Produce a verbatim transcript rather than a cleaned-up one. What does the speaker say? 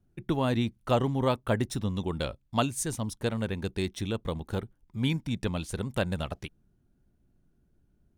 ട്ടുവാരി കറുമുറ കടിച്ചു തിന്നുകൊണ്ട് മത്സ്യസംസ്കരണ രംഗത്തെ ചില പ്രമുഖർ മീൻതീറ്റ മത്സരം തന്നെ നടത്തി